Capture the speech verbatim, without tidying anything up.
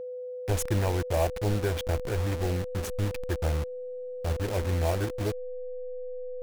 Das genaue Datum der Stadterhebung ist nicht bekannt, da die originale Ur